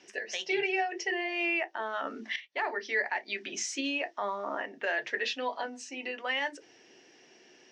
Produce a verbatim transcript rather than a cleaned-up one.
their Thank studio you. today. Um, yeah, we're here at U B C on the traditional unceded lands.